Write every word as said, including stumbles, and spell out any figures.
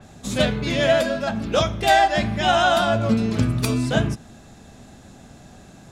Se pierda lo que dejaron nuestros ancestros.